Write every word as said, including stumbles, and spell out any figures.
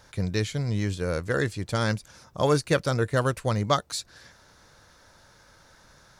condition, used uh, very few times, always kept undercover, twenty bucks.